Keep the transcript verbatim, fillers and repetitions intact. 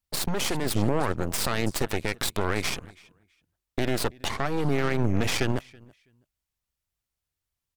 This mission is more than scientific exploration. It is a pioneering mission